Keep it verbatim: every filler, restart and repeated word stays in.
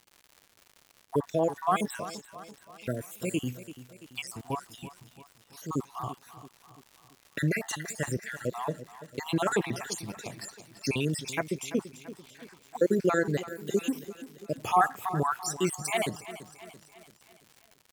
For Paul reminds us that faith is working through love. And that text has a parallel in another New Testament text, James chapter two, where we learn that faith apart from works is dead.